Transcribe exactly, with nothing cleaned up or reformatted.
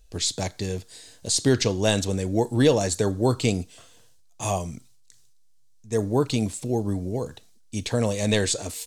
perspective, a spiritual lens, when they wor- realize they're working, um, they're working for reward eternally. And there's a,